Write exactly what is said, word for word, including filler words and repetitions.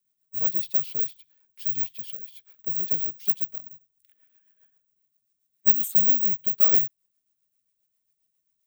dwadzieścia sześć, trzydzieści sześć. Pozwólcie, że przeczytam. Jezus mówi tutaj